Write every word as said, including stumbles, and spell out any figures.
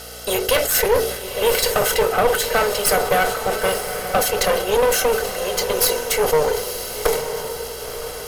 Ihr Gipfel liegt auf dem Hauptkamm dieser Berggruppe auf italienischem Gebiet in Südtirol.